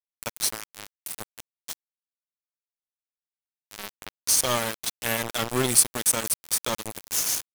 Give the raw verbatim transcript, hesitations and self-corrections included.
Sarge, and I'm really super excited to be starting this